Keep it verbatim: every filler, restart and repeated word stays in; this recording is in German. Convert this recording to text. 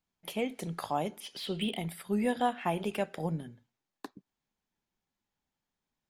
Keltenkreuz sowie ein früherer heiliger Brunnen.